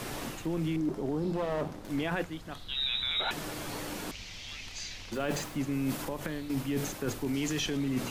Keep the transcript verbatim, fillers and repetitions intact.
flohen die Rohingya mehrheitlich nach. Seit diesen Vorfällen wird das burmesische Militär